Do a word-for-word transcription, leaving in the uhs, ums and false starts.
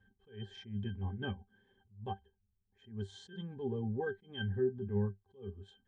place she did not know, but she was sitting below working and heard the door close.